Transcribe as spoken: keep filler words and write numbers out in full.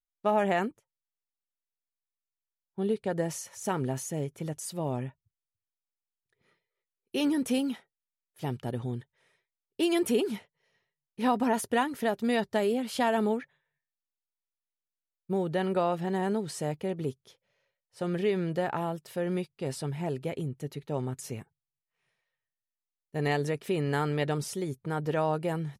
Vad har hänt? Hon lyckades samla sig till ett svar. Ingenting, flämtade hon. Ingenting. Jag bara sprang för att möta er, kära mor. Modern gav henne en osäker blick som rymde allt för mycket som Helga inte tyckte om att se. Den äldre kvinnan med de slitna dragen